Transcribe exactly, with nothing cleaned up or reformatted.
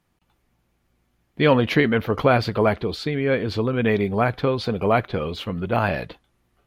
The only treatment for classic galactosemia is eliminating lactose and galactose from the diet.